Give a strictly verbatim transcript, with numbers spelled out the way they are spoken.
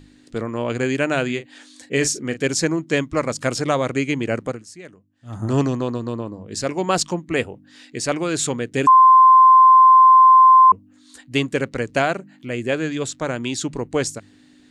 pero no agredir a nadie, es meterse en un templo, a rascarse la barriga y mirar para el cielo. Ajá. No, no, no, no, no, no, no. Es algo más complejo. Es algo de someter, de interpretar la idea de Dios para mí, su propuesta.